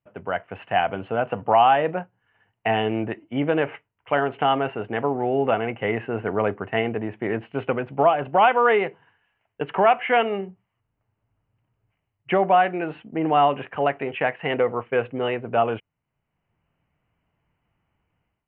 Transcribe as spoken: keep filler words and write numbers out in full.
the breakfast tab. And so that's a bribe. And even if Clarence Thomas has never ruled on any cases that really pertain to these people, it's just a, it's, bri it's bribery, it's corruption. Joe Biden is, meanwhile, just collecting checks hand over fist, millions of dollars